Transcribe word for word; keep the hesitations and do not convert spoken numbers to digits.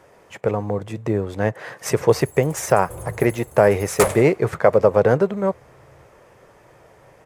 Pelo amor de Deus, né? Se fosse pensar, acreditar e receber, eu ficava da varanda do meu